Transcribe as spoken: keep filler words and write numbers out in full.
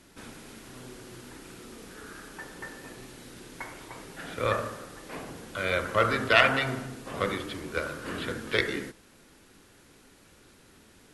So, uh, for the timing, what is to be done, we should take it.